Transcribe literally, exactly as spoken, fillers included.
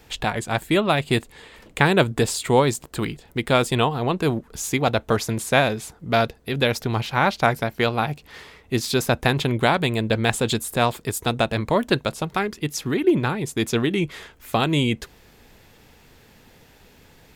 hashtags, I feel like it kind of destroys the tweet, because, you know, I want to see what the person says, but if there's too much hashtags, I feel like it's just attention grabbing, and the message itself is not that important. But sometimes it's really nice. It's a really funny tweet